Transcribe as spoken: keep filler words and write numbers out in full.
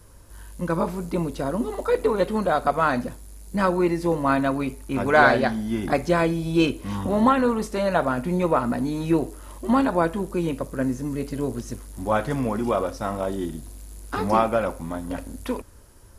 nga bavudde mu kyalo nga mukadde we yatunda akabanja n'aweereza omwana we e Bulaaya ajayiye omwana olusitayina abantu nnyo bamanyiyo omwana bw'atuuka eyo empapula ne zimuleetera obuzibu bw'ate mwoli bw'abasangayo eri temwagala kumanya